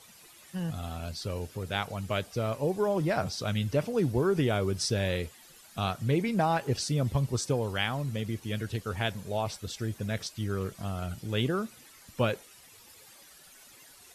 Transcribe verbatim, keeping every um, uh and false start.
Hmm. Uh, so for that one, but uh, overall, yes. I mean, definitely worthy, I would say. Uh, maybe not if C M Punk was still around. Maybe if The Undertaker hadn't lost the streak the next year uh, later. But